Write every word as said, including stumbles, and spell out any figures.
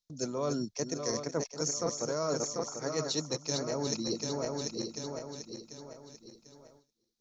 اللي هو الكاتب كان كتب قصة بطريقة حاجة تشدك كده من أول دقيقة.